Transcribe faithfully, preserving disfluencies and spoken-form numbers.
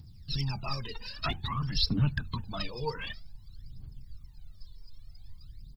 Thing about it, I promised not to put my oar in.